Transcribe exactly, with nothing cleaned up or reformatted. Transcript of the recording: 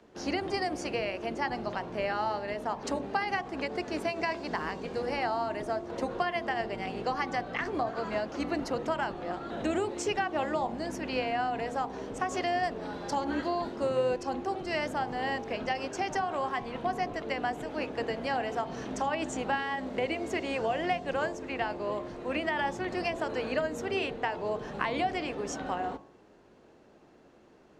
기름진 음식에 괜찮은 것 같아요. 그래서 족발 같은 게 특히 생각이 나기도 해요. 그래서 족발에다가 그냥 이거 한 잔 딱 먹으면 기분 좋더라고요. 누룩취가 별로 없는 술이에요. 그래서 사실은 전국 그 전통주에서는 굉장히 최저로 한 일 퍼센트대만 쓰고 있거든요. 그래서 저희 집안 내림술이 원래 그런 술이라고, 우리나라 술 중에서도 이런 술이 있다고 알려드리고 싶어요.